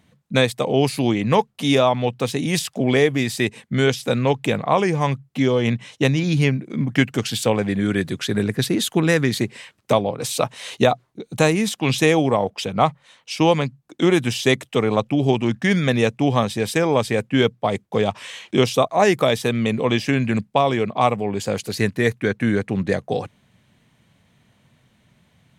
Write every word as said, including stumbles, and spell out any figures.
näistä osui Nokiaa, mutta se isku levisi myös tämän Nokian alihankkijoihin ja niihin kytköksissä oleviin yrityksiin. Eli se isku levisi taloudessa. Ja tämän iskun seurauksena Suomen yrityssektorilla tuhoutui kymmeniä tuhansia sellaisia työpaikkoja, joissa aikaisemmin oli syntynyt paljon arvonlisäystä siihen tehtyä työtuntia kohden.